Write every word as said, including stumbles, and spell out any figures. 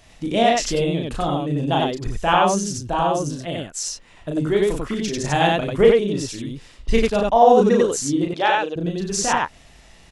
The ant gang had come in the night with thousands and thousands of ants, and the grateful creatures had, by great industry, picked up all the millets needed and gathered them into the sack.